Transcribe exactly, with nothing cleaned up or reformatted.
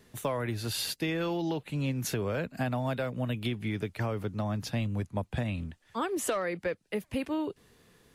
Authorities are still looking into it, and I don't want to give you the COVID nineteen with my peen. I'm sorry, but if people